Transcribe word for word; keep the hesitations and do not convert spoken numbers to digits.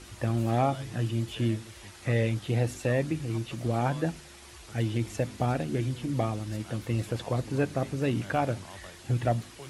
Então lá a gente, é, a gente recebe, a gente guarda, a gente separa e a gente embala, né? Então tem essas quatro etapas aí. Cara, eu, tra